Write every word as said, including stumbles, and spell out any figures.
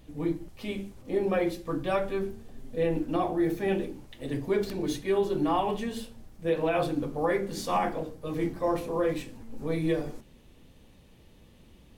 We keep inmates productive and not reoffending. It equips them with skills and knowledges that allows them to break the cycle of incarceration. We uh,